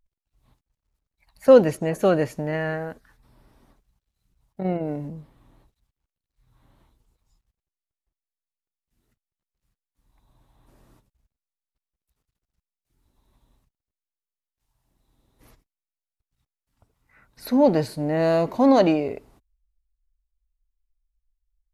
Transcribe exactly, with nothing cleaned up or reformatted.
そうですね、そうですね。うん。そうですね。かなり